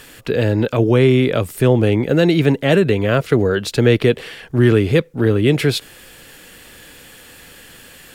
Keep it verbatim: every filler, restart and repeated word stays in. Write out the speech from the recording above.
and a way of filming and then even editing afterwards to make it really hip, really interesting.